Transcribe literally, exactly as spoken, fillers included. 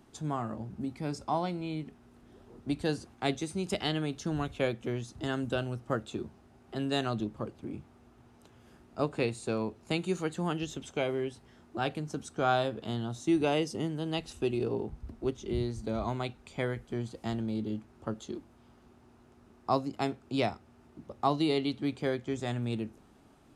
tomorrow, because all I need, because I just need to animate two more characters, and I'm done with part two, and then I'll do part three. Okay, so thank you for two hundred subscribers. Like and subscribe, and I'll see you guys in the next video, which is the all my characters animated part two. All the I'm yeah, all the eighty-three characters animated